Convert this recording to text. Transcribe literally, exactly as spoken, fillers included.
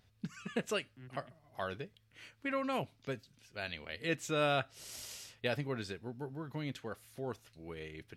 It's like, mm-hmm. are, are they? We don't know. But anyway, it's, uh, yeah, I think, what is it? We're, we're going into our fourth wave,